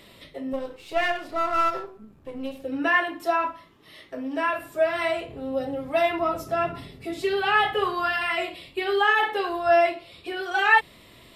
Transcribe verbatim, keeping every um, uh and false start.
And the shadows long beneath the mountaintop. I'm not afraid when the rain won't stop, 'cause you light the way, you light the way, you light